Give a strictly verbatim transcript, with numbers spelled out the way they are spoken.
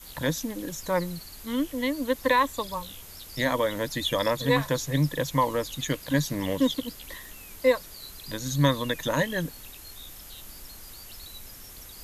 Was? Ist dann. Hm, ne, wird Drahsobern. Ja, aber hört sich so an, als wenn ja. ich das Hemd erstmal oder das T-Shirt pressen muss. Ja. Das ist mal so eine kleine